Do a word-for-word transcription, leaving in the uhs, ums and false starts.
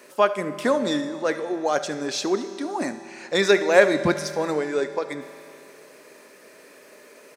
fucking kill me, like, watching this shit. What are you doing? And he's like laughing. He puts his phone away. He like fucking